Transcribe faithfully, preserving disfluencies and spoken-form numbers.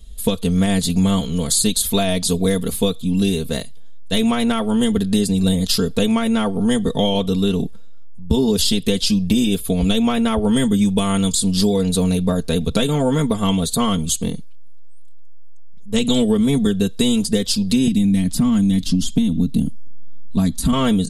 fucking Magic Mountain or Six Flags or wherever the fuck you live at. They might not remember the Disneyland trip. They might not remember all the little bullshit that you did for them. They might not remember you buying them some Jordans on their birthday, but they gonna remember how much time you spent. They gonna remember the things that you did in that time that you spent with them. Like, time is